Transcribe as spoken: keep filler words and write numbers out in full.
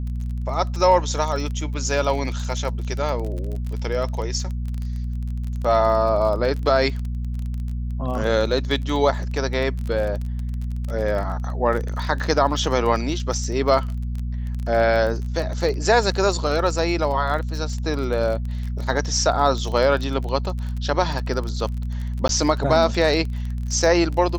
فقعدت ادور بصراحه على اليوتيوب ازاي الون الخشب كده وبطريقه كويسه. فلقيت بقى ايه اه آه، لقيت فيديو واحد كده جايب آه، آه، ور- حاجه كده عامله شبه الورنيش، بس ايه بقى آه، ف- ف- ازازه كده صغيره، زي لو عارف ازازه ال- الحاجات الساقعه الصغيره دي اللي بغطا، شبهها كده بالظبط، بس ما ك- بقى فاهمك. فيها ايه سايل برضو